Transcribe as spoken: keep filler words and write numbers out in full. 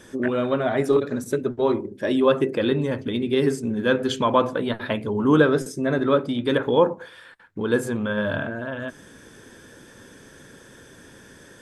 و- وانا عايز اقول لك انا ستاند باي في اي وقت تكلمني هتلاقيني جاهز ندردش مع بعض في اي حاجه، ولولا بس ان انا دلوقتي جالي حوار ولازم آه،